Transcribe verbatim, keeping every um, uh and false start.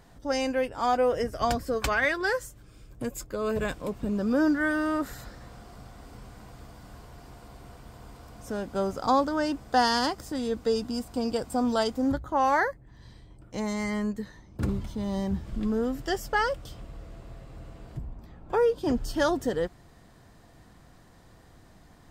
Play Android Auto is also wireless. Let's go ahead and open the moonroof. So it goes all the way back so your babies can get some light in the car. And you can move this back, or you can tilt it.